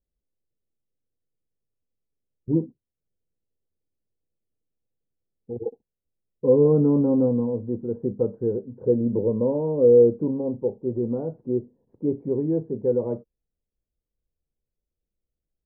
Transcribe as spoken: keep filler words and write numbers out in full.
Oui. Oh, oh, non, non, non, non, on se déplaçait pas très, très librement. Euh, tout le monde portait des masques. Et ce qui est curieux, c'est qu'à l'heure